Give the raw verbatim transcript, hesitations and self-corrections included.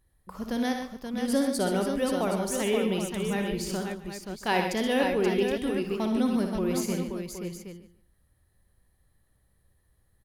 ঘটনাত দুজন জনপ্ৰিয় কৰ্মচাৰীৰ মৃত্যু হোৱাৰ পিছত কাৰ্যালয়ৰ পৰিৱেশটো বিষণ্ণ হৈ পৰিছিল।